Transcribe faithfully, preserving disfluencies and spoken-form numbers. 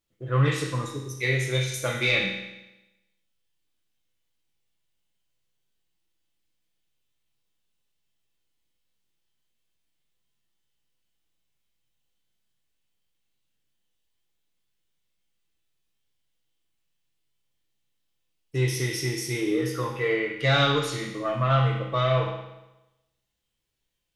y reunirse con los hijos que a veces están bien. Sí, sí, sí, sí, es como que, ¿qué hago si mi mamá, mi papá